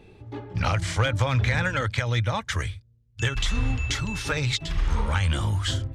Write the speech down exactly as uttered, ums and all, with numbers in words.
Not Fred Von Cannon or Kelly Daughtry. They're two two-faced rhinos.